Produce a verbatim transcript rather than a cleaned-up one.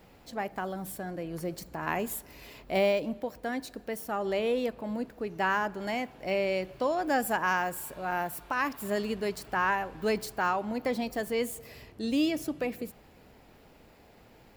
A gente vai estar lançando aí os editais. É importante que o pessoal leia com muito cuidado, né? É, todas as, as partes ali do edital, do edital. Muita gente, às vezes, lia superficialmente.